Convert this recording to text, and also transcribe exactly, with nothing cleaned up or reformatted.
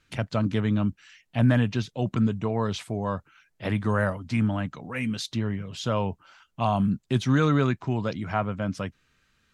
kept on giving them. And then it just opened the doors for Eddie Guerrero, Dean Malenko, Rey Mysterio. So um, it's really, really cool that you have events like